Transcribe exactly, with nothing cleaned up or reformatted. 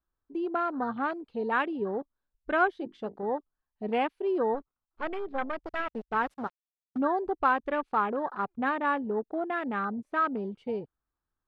કબડ્ડીમાં મહાન ખેલાડીઓ, પ્રશિક્ષકો, રેફરીઓ અને રમતના વિકાસમાં નોંધપાત્ર ફાળો આપનારા લોકોના નામ સામેલ છે.